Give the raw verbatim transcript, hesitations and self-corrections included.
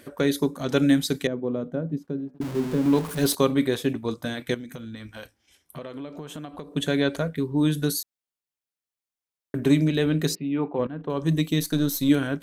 आपका इसको other name से क्या बोला था, इसका जिसको बोलते हैं हम लोग एस्कॉर्बिक एसिड बोलते हैं, केमिकल नेम है। और अगला क्वेश्चन आपका पूछा गया था कि who is the dream eleven के सीईओ कौन है। तो अभी देखिए इसका जो सीईओ है